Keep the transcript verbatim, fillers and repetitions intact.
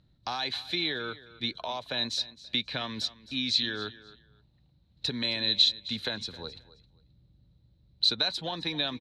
I fear the offense becomes easier to manage defensively. So that's one thing that I'm